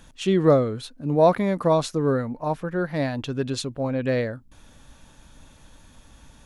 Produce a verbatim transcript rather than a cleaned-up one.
She rose, and walking across the room, offered her hand to the disappointed heir.